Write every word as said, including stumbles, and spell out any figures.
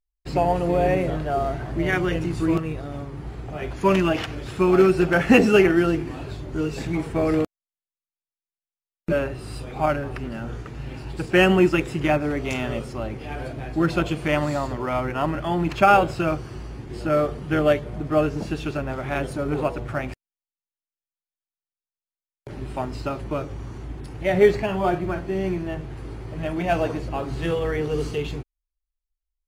Along the way, and uh, we have like these funny, um, like funny like photos of it. It's like a really, really sweet photo. As part of, you know, the family's like together again. It's like we're such a family on the road, and I'm an only child, so so they're like the brothers and sisters I never had. So there's lots of pranks and fun stuff. But yeah, here's kind of where I do my thing, and then and then we have like this auxiliary little station.